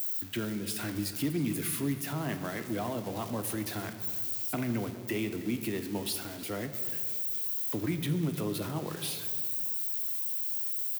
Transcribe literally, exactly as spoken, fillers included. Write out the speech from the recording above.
during this time. He's given you the free time, right? We all have a lot more free time. I don't even know what day of the week it is most times, right? But what are you doing with those hours?